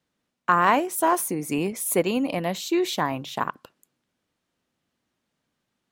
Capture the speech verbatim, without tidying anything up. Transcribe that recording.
I saw Susie sitting in a shoe shine shop.